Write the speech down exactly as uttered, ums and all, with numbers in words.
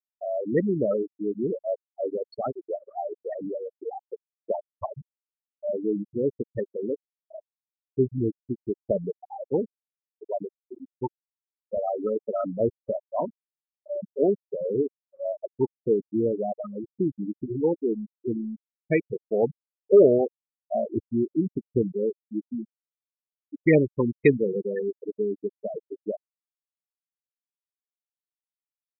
Uh, let me know if you're new at our website again, i l f graphics dot com, uh, where you can also take a look at business secrets from the Bible, one of the books that I wrote that I'm most proud of, and also uh, a book called Dear Rabbi Susie, which is also in, in paper form, or uh, if you're into Kindle, you can get it from Kindle at a, at a very good price as well.